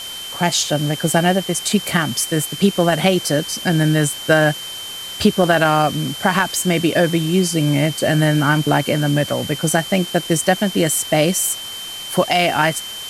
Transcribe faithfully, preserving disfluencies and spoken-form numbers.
question, because I know that there's two camps. There's the people that hate it, and then there's the people that are perhaps maybe overusing it, and then I'm like in the middle, because I think that there's definitely a space for A I